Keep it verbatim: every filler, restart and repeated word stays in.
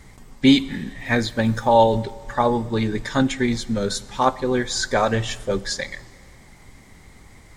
Beaton has been called probably the country's most popular Scottish folk singer.